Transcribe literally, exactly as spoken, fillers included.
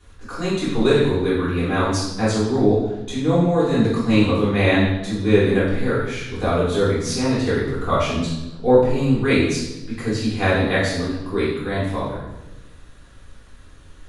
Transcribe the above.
The claim to political liberty amounts, as a rule, to no more than the claim of a man to live in a parish without observing sanitary precautions or paying rates because he had an excellent great-grandfather.